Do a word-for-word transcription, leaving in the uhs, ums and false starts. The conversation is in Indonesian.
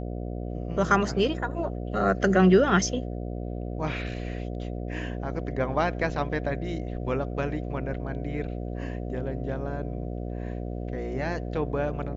Kalau kamu sendiri, kamu uh, tegang juga nggak sih? Wah, aku tegang banget Kak, sampai tadi bolak-balik mondar-mandir jalan-jalan. Kayak ya coba menenangkan